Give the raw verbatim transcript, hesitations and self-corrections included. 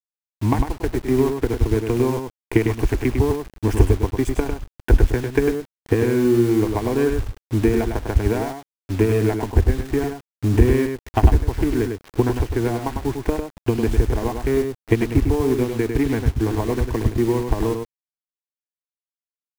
más competitivos, pero sobre todo que nuestros equipos, nuestros deportistas representen el, los valores de la fraternidad, de la competencia, de hacer posible una sociedad más justa donde se trabaje en equipo y donde primen los valores colectivos, valores